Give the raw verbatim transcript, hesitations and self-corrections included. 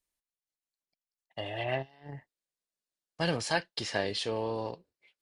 ええ。まあでもさっき最初、